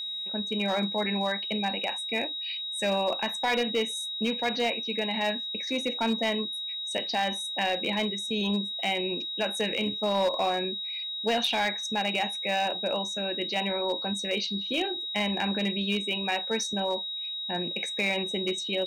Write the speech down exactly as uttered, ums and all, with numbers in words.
continue our important work in Madagascar. So as part of this new project, you're going to have exclusive content such as uh, behind the scenes and lots of info on whale sharks, Madagascar, but also the general conservation field. And I'm going to be using my personal um, experience in this field